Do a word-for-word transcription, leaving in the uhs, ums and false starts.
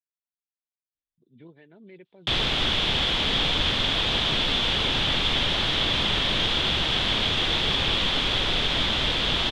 जो है ना मेरे पास जो